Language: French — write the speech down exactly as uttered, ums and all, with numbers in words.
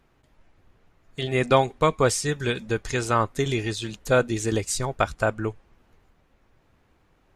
Il n'est donc pas possible de présenter les résultats des élections par tableau.